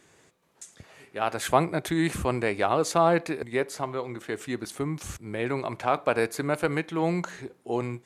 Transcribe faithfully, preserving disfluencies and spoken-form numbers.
Ja, das schwankt natürlich von der Jahreszeit. Jetzt haben wir ungefähr vier bis fünf Meldungen am Tag bei der Zimmervermittlung und